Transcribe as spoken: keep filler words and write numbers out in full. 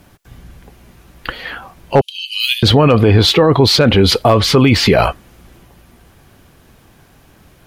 Opava is one of the historical centers of Silesia.